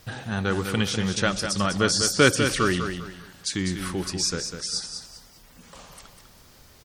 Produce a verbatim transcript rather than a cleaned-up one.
And uh, we're finishing the chapter tonight, verses thirty-three to forty-six.